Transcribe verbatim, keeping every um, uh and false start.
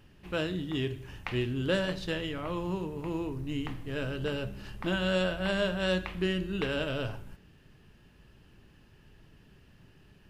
غير بالله شيعوني يا لمات بالله.